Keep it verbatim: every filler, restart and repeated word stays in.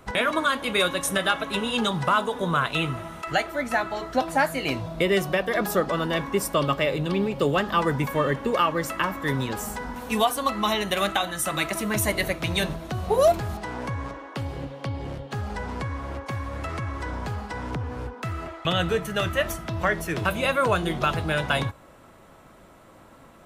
Merong mga antibiotics na dapat iniinom bago kumain. Like for example, cloxacillin. It is better absorbed on an empty stomach kaya inumin mo ito one hour before or two hours after meals. Iwasan magmahal ng dalawang taon ng sabay kasi may side effect din yun. Whoop! Mga good to know tips, part two. Have you ever wondered bakit meron tayong